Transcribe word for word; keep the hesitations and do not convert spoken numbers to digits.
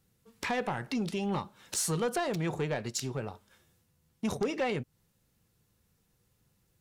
拍板定钉了，死了再也没有悔改的机会了。你悔改也